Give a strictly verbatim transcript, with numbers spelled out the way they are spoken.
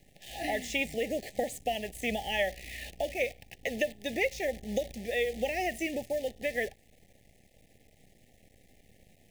our chief legal correspondent, Seema Iyer. Okay, the, the picture looked, what I had seen before looked bigger.